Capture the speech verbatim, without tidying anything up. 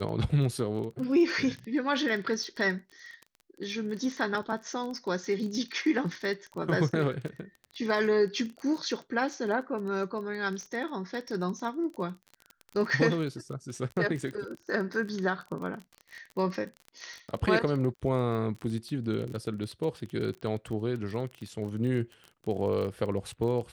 dans, dans mon cerveau. Oui, oui. Mais moi, j'ai l'impression... Enfin, je me dis, ça n'a pas de sens, quoi. C'est ridicule, en fait, quoi. Parce que ouais, ouais. tu vas le, tu cours sur place, là, comme, comme un hamster, en fait, dans sa roue, quoi. Donc, ouais, ouais, c'est ça, c'est ça. c'est, un peu, c'est un peu bizarre, quoi, voilà. Bon, en fait. Après, il ouais. y a quand même le point positif de la salle de sport, c'est que tu es entouré de gens qui sont venus pour euh, faire leur sport,